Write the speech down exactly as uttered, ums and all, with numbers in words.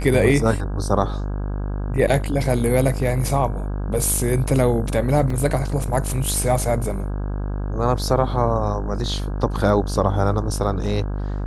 كده ايه. مزاجك بصراحة. دي اكله خلي بالك يعني صعبه، بس انت لو بتعملها بمزاج هتخلص معاك في نص ساعه، ساعه زمن. انا بصراحة ماليش في الطبخ اوي بصراحة، يعني انا مثلا ايه